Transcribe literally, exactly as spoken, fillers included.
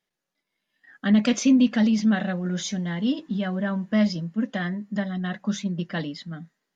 En aquest sindicalisme revolucionari hi haurà un pes important de l'anarcosindicalisme.